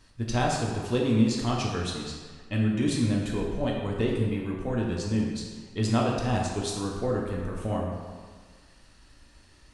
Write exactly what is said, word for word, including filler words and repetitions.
The task of deflating these controversies and reducing them to a point where they can be reported as news is not a task which the reporter can perform.